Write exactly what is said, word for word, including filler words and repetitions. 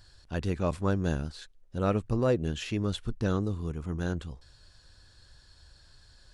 I take off my mask, and out of politeness she must put down the hood of her mantle.